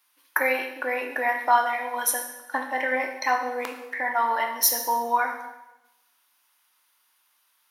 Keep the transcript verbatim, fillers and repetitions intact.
great-great-grandfather was a Confederate cavalry colonel in the Civil War.